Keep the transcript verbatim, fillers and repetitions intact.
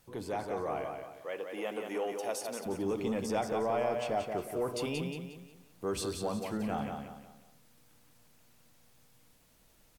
Book of Zechariah, right at the end of the Old Testament. We'll be looking at Zechariah chapter fourteen, verses one through nine.